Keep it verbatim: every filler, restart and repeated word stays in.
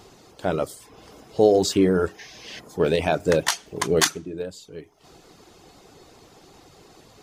kind of holes here where they have the, where you can do this. So